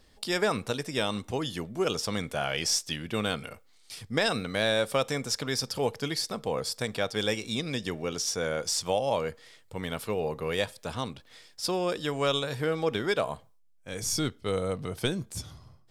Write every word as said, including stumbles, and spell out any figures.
Och jag väntar lite grann på Joel som inte är i studion ännu. Men för att det inte ska bli så tråkigt att lyssna på det så tänker jag att vi lägger in Joels svar på mina frågor i efterhand. Så Joel, hur mår du idag? Superfint.